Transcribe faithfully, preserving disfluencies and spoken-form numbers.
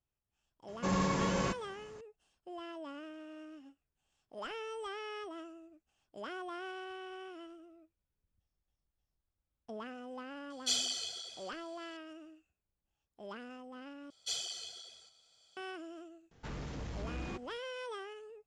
La la la la la la la la la la la la la la la.